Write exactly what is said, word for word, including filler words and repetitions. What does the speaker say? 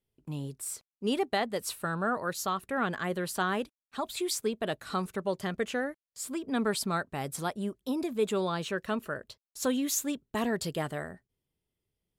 needs. Need a bed that's firmer or softer on either side? Helps you sleep at a comfortable temperature? Sleep Number smart beds let you individualize your comfort, so you sleep better together.